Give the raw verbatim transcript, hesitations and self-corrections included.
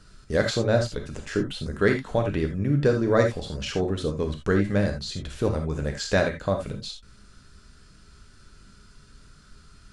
The excellent aspect of the troops and the great quantity of new deadly rifles on the shoulders of those brave men seemed to fill him with an ecstatic confidence.